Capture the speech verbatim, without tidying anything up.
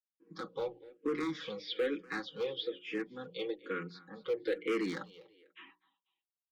The population swelled as waves of German immigrants entered the area.